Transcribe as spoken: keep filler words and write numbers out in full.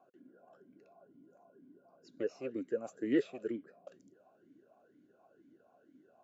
спасибо, ты настоящий друг.